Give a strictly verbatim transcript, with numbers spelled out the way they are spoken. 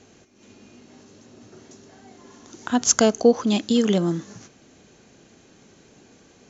адская кухня ивлевым